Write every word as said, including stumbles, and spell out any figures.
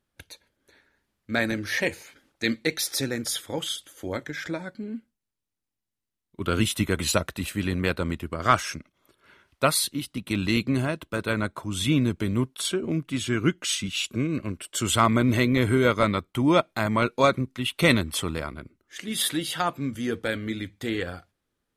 Meinem Chef, dem Exzellenz Frost, vorgeschlagen? Oder richtiger gesagt, ich will ihn mehr damit überraschen, dass ich die Gelegenheit bei deiner Cousine benutze, um diese Rücksichten und Zusammenhänge höherer Natur einmal ordentlich kennenzulernen. Schließlich haben wir beim Militär